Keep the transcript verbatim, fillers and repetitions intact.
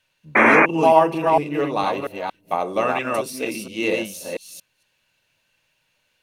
build margin in your life by learning to say yes